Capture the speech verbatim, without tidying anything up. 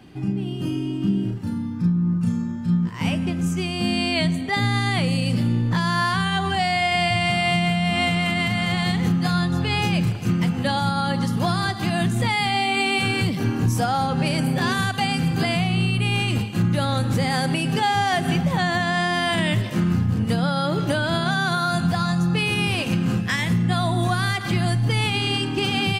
Me, I can see us dying away. Don't speak, I know just what you're saying. So please stop explaining. Don't tell me 'cause it hurt. No, no, don't speak. I know what you're thinking.